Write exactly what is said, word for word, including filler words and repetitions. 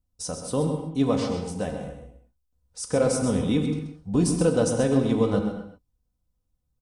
с отцом и вошел в здание. Скоростной лифт быстро доставил его на